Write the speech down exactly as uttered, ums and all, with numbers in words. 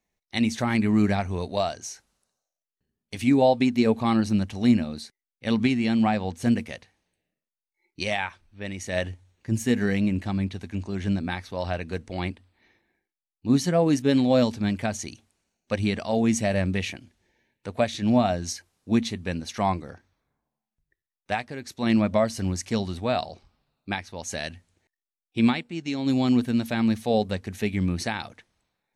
and he's trying to root out who it was. If you all beat the O'Connors and the Tolinos, it'll be the unrivaled syndicate. Yeah, Vinny said, considering and coming to the conclusion that Maxwell had a good point. Moose had always been loyal to Menkasi, but he had always had ambition. The question was, which had been the stronger? That could explain why Barson was killed as well, Maxwell said. He might be the only one within the family fold that could figure Moose out.